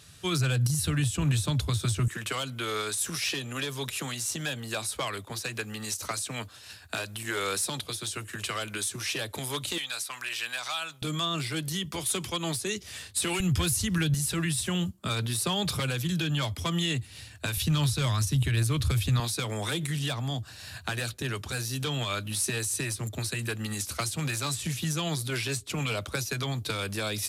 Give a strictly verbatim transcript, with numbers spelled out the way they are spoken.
à la dissolution du centre socio-culturel de Souchet. Nous l'évoquions ici même hier soir. Le conseil d'administration du centre socio-culturel de Souchet a convoqué une assemblée générale demain jeudi pour se prononcer sur une possible dissolution du centre. La ville de Niort, premier financeur ainsi que les autres financeurs, ont régulièrement alerté le président du C S C et son conseil d'administration des insuffisances de gestion de la précédente direction.